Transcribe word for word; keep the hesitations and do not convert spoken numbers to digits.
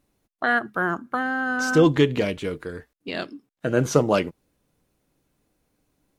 Burr, burr, burr. Still good guy Joker. Yep. And then some like